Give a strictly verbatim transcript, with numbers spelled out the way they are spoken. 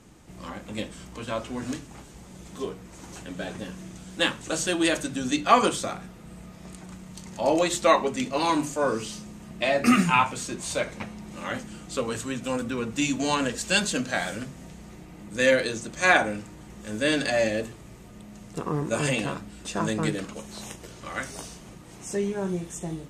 All right, again, push out towards me. Good. And back down. Now, let's say we have to do the other side. Always start with the arm first, add the opposite second. All right? So if we're going to do a D one extension pattern, there is the pattern, and then add the, arm the hand, and then get in place. All right? So you're on the extended.